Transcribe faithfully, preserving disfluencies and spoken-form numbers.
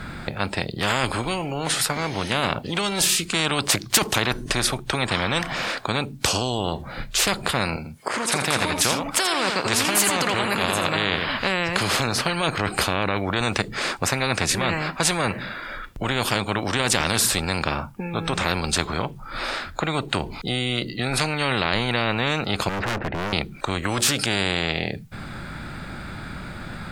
한테 야 그거 뭐 수사가 뭐냐 이런 식으로 직접 다이렉트 소통이 되면은 그거는 더 취약한 그렇죠. 상태가 되겠죠. 진짜로 약간 음치로 들어가는 거잖아요. 예. 네. 그거는 설마 그럴까라고 우려는 되, 생각은 되지만 네. 하지만 우리가 과연 그걸 우려하지 않을 수 있는가 음. 또 다른 문제고요. 그리고 또 이 윤석열 라인이라는 이 검사들이 그 요직에